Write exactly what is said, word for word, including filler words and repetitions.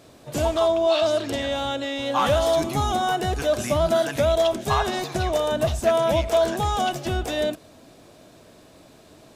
تنور ليالي يوم مالك اصل الكرم فيك والاحسان وطلع الجبين